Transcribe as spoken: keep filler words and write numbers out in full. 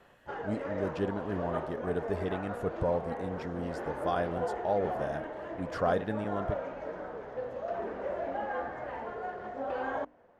We legitimately want to get rid of the hitting in football, the injuries, the violence, all of that. We tried it in the Olympic.